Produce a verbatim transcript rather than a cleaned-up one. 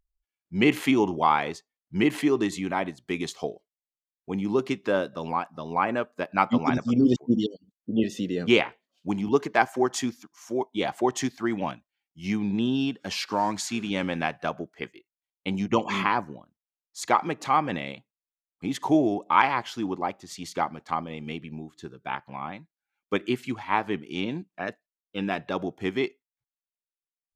Midfield-wise, midfield is United's biggest hole. When you look at the the line the lineup, that not the you lineup. You need a C D M. You need a C D M. Yeah. When you look at that four two four, yeah, four two three one, you need a strong C D M in that double pivot, and you don't mm-hmm. have one. Scott McTominay, he's cool. I actually would like to see Scott McTominay maybe move to the back line, but if you have him in at in that double pivot,